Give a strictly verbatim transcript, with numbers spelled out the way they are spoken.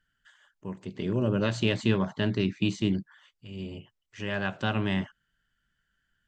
porque te digo, la verdad sí ha sido bastante difícil eh, readaptarme